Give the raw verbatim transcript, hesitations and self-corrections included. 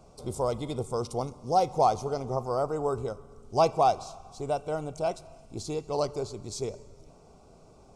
Before I give you the first one, likewise, we're going to cover every word here. Likewise. See that there in the text? You see it? Go like this if you see it.